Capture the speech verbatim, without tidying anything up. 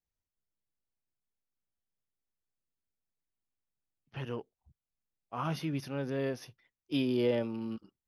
Pero, ah, sí, Vistrones de... Sí. Y, em,